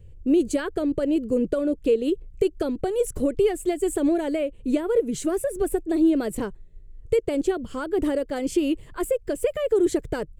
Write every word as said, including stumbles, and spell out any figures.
मी ज्या कंपनीत गुंतवणूक केली ती कंपनीच खोटी असल्याचे समोर आलेय यावर विश्वासच बसत नाहीये माझा. ते त्यांच्या भागधारकांशी असे कसे काय करू शकतात?